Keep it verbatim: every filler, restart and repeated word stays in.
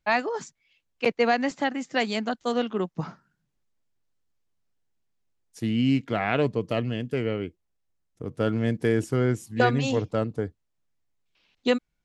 vagos que te van a estar distrayendo a todo el grupo. Sí, claro, totalmente, Gaby. Totalmente, eso es bien importante.